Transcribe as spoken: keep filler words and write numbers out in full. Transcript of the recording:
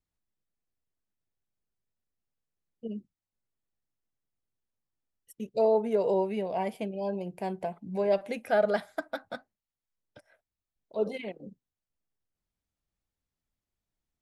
Sí, sí, obvio, obvio. Ay, genial, me encanta. Voy a aplicarla. Oye,